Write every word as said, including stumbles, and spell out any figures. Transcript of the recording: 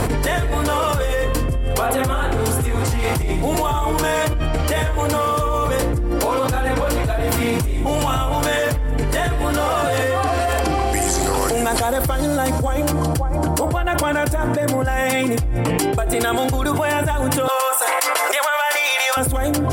them who know it. But the man who still cheating, who want me, them who know it. All of the body got the feet, who want me, them who know it. Unga gotta fine like wine, upana kwana tape mulaini. But in a munguru boya za utosa, ye mama nini was swine.